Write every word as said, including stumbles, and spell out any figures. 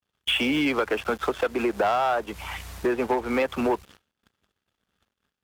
questão de sociabilidade, desenvolvimento motor.